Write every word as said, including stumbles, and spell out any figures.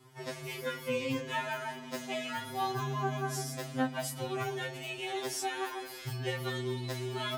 Di verdad era voz, la pastora una crianza, levantó